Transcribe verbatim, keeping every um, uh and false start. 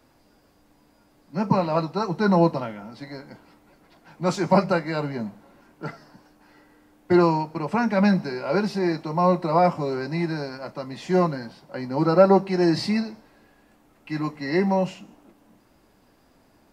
No es para lavar, ustedes, ustedes no votan acá, así que no hace falta quedar bien. Pero, pero francamente, haberse tomado el trabajo de venir hasta Misiones a inaugurar algo quiere decir que lo que hemos